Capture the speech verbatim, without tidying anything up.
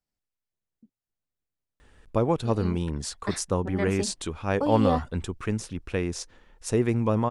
By what other means couldst thou be raised to high honour and to princely place, saving by my